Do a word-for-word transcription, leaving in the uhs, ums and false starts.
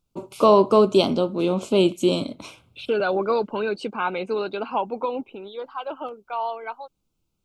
够够点都不用费劲。是的，我跟我朋友去爬，每次我都觉得好不公平，因为它就很高，然后